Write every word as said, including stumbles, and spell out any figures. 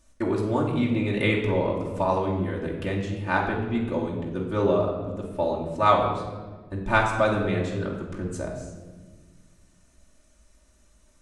It was one evening in April of the following year that Genji happened to be going to the Villa of the Fallen Flowers, and passed by the mansion of the princess.